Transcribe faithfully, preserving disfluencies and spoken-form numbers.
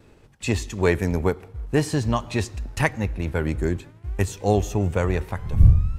just waving the whip. This is not just technically very good, it's also very effective.